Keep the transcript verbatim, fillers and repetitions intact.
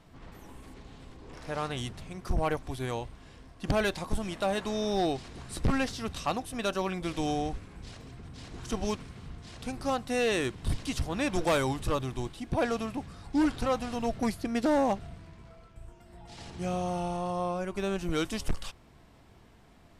테란의 이 탱크 화력 보세요. 디파일러에 다크솜 있다 해도 스플래시로 다 녹습니다. 저글링들도. 그쵸, 뭐 탱크한테 붙기 전에 녹아요. 울트라들도. 디파일러들도 울트라들도 녹고 있습니다. 야, 이렇게 되면 지금 열두 시 쪽 다